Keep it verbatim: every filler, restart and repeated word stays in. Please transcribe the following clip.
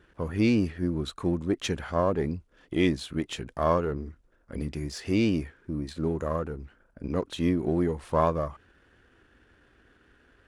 For he who was called Richard Harding is Richard Arden, and it is he who is Lord Arden, and not you or your father.